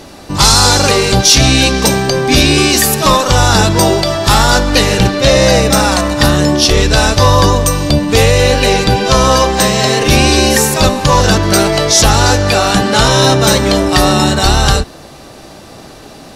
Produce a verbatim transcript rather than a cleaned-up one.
Arretxiko bizkorrago, aterpe bat antxe dago, Belengo herriz kanporata, sakana baino ara.